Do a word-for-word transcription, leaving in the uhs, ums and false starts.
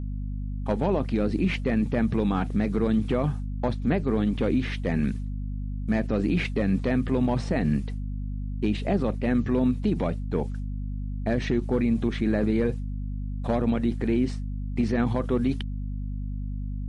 Ha valaki az Isten templomát megrontja, azt megrontja Isten, mert az Isten temploma szent, és ez a templom ti vagytok. Első Korintusi levél, harmadik rész, tizenhatodik